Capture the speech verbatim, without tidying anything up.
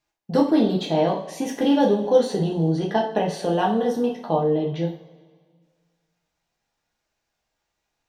Dopo il liceo si iscrive ad un corso di musica presso l'Hammersmith College.